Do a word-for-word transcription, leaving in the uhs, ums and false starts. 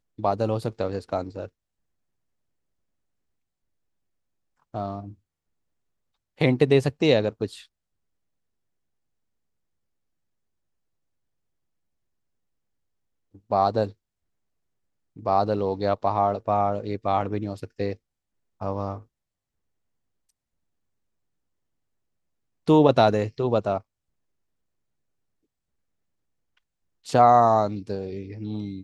बादल हो सकता है वैसे इसका आंसर। हाँ। हिंट दे सकती है अगर कुछ। बादल। बादल हो गया, पहाड़, पहाड़ ये पहाड़ भी नहीं हो सकते। हवा। तू बता दे, तू बता। चांद। हम्म।